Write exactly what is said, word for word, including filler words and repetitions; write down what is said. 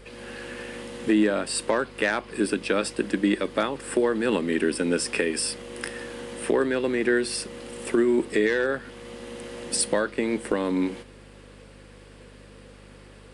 The uh, spark gap is adjusted to be about four millimeters in this case. Four millimeters through air sparking from